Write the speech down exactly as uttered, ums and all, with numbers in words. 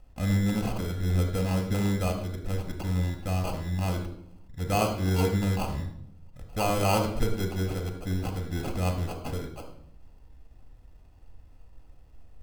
I'm a minister who has done my job after the persecution of staff and mud. The doctor is ignorant. I started all the privileges of a student of the established church.